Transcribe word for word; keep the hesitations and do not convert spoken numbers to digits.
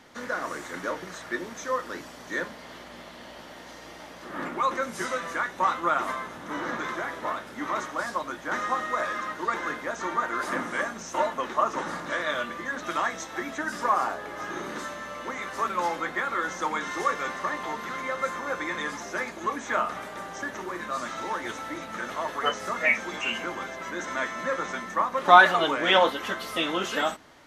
dollars, and they'll be spinning shortly. Jim? Welcome to the jackpot round. To win the jackpot, you must land on the jackpot wedge, correctly guess a letter, and then solve the puzzle. And here's tonight's featured prize. We put it all together, so enjoy the tranquil beauty of the Caribbean in Saint Lucia. Situated on a glorious beach and offering stunning suites and villas, this magnificent tropical prize on the wheel is a trip to Saint Lucia.